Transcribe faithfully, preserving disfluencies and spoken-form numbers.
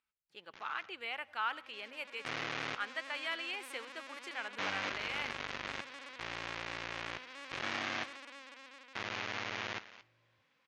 எங்க பாட்டி வேற காலுக்கு எண்ணெயை தேய்ச்சி அந்த கையாலேயே செவுத்த புடிச்சு நடந்து வராங்களே.